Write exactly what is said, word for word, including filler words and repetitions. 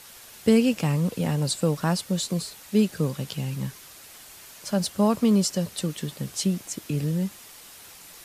Begge gange i Anders Fogh Rasmussens V K-regeringer. Transportminister to tusind og ti til elleve,